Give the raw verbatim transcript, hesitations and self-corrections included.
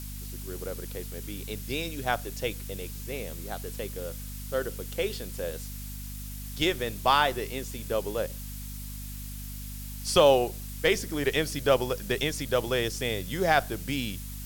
disagree, whatever the case may be. And then you have to take an exam. You have to take a certification test given by the N C double A. So basically the N C double A, the N C double A is saying you have to be